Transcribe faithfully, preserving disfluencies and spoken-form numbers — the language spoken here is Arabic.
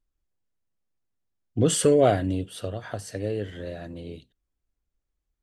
بص، هو يعني بصراحة السجاير يعني